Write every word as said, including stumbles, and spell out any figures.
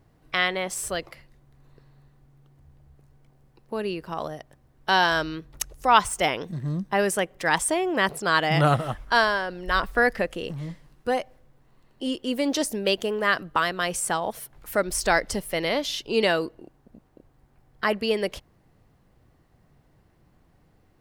anise, like, what do you call it? Um, frosting. Mm-hmm. I was like, dressing? That's not it. No. Um, not for a cookie. Mm-hmm. But e- even just making that by myself from start to finish, you know, I'd be in the